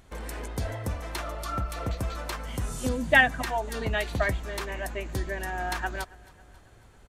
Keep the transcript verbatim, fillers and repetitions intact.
We've got a couple of really nice freshmen that I think are going to have enough